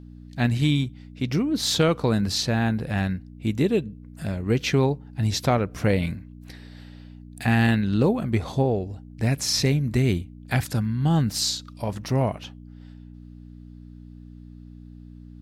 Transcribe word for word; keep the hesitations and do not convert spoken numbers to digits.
And he, he drew a circle in the sand, and he did a, a ritual, and he started praying. And lo and behold, that same day, after months of drought,